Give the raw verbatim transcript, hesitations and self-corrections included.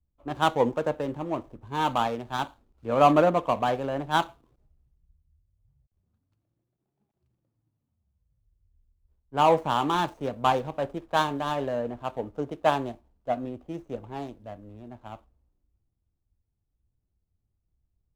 นะครับผมก็จะเป็นทั้งหมดสิบห้าใบนะครับเดี๋ยวเรามาเริ่มประกอบใบกันเลยนะครับเราสามารถเสียบใบเข้าไปที่ก้านได้เลยนะครับผมซึ่งที่ก้านเนี่ยจะมีที่เสียบให้แบบนี้นะครับ